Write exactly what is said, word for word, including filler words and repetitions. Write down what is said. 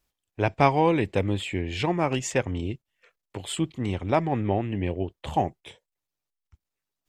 La parole est à Monsieur Jean-Marie Sermier, pour soutenir l'amendement numéro trente.